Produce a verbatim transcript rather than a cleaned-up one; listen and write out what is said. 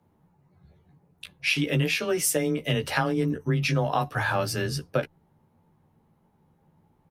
She initially sang in Italian regional opera houses, but